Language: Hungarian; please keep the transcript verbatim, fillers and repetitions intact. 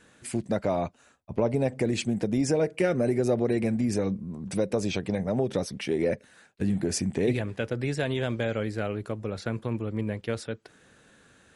futnak a, a pluginekkel is, mint a dízelekkel, mert igazából régen dízelt vett az is, akinek nem volt rá szüksége, legyünk őszinték. Igen, tehát a dízel nyilván berealizálódik abból a szempontból, hogy mindenki azt vett,